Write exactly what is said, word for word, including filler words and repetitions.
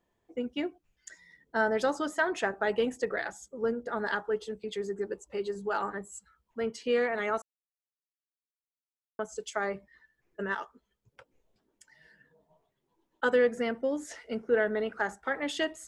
Thank you. Uh, there's also a soundtrack by Gangsta Grass linked on the Appalachian Futures exhibits page as well. And it's linked here, and I also want to try them out. Other examples include our many class partnerships,